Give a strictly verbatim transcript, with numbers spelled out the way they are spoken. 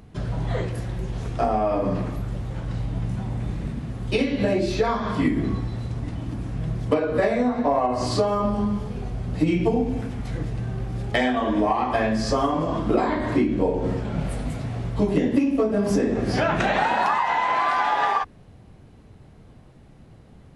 Um, it may shock you, but there are some people and a lot and some black people who can think for themselves.